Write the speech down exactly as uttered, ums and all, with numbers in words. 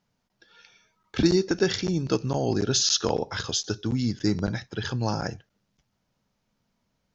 Pryd ydych chi'n dod nôl i'r ysgol achos dydw i ddim yn edrych ymlaen?